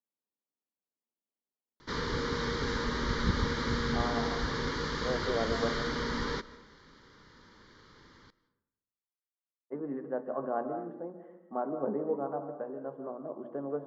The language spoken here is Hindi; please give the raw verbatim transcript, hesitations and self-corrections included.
जाते हैं और गाने भी उस टाइम मालूम भले ही वो गाना आपने पहले ना सुना हो ना, उस टाइम अगर